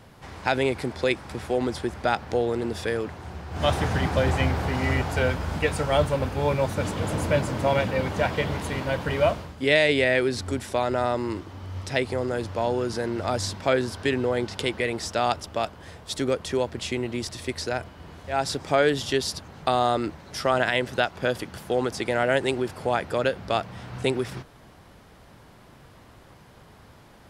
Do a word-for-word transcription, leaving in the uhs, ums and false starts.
Having a complete performance with bat, ball and in the field. Must be pretty pleasing for you to get some runs on the board and also spend some time out there with Jack Edwards, who you know pretty well. Yeah, yeah, it was good fun um, taking on those bowlers, and I suppose it's a bit annoying to keep getting starts, but still got two opportunities to fix that. Yeah, I suppose just um, trying to aim for that perfect performance again. I don't think we've quite got it, but I think we've